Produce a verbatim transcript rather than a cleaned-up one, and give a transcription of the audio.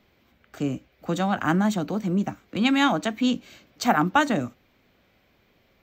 그 고정을 안 하셔도 됩니다. 왜냐면 어차피 잘 안 빠져요.